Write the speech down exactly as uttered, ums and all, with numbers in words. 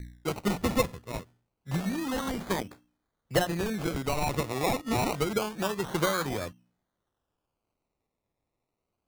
That's just the purpose. Do you really think that it is that he got autism? Right now, they don't know the severity of it.